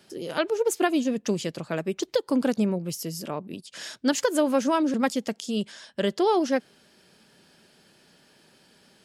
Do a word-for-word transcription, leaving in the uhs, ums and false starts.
albo żeby sprawić, żeby czuł się trochę lepiej. Czy ty konkretnie mógłbyś coś zrobić? Na przykład zauważyłam, że macie taki rytuał, że